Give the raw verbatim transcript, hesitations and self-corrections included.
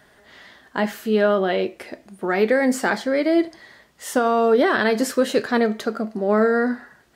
I feel like brighter and saturated. So yeah, and I just wish it kind of took up more